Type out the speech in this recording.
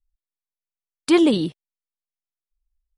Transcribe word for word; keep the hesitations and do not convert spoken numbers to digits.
Dilly.